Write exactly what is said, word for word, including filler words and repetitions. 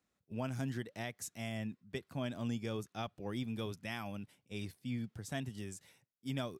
one hundred x and Bitcoin only goes up or even goes down a few percentages, you know,